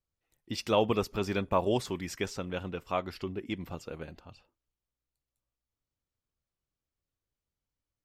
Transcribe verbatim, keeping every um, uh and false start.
Ich glaube, dass Präsident Barroso dies gestern während der Fragestunde ebenfalls erwähnt hat.